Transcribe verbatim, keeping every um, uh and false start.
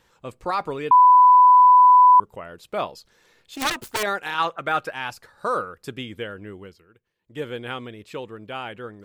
of properly required spells. She hopes they aren't out about to ask her to be their new wizard, given how many children die during the